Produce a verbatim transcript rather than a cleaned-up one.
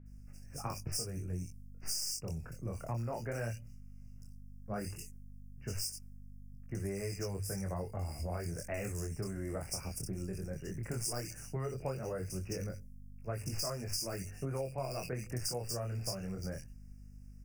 It's absolutely stunk. Look, I'm not gonna like just give the age-old thing about oh why does every W W E wrestler have to be living their dream, because like we're at the point now where it's legitimate. Like he signed this, like it was all part of that big discourse around him signing, wasn't it?